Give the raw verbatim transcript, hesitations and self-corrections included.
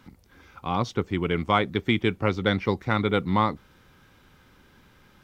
Asked if he would invite defeated presidential candidate Mark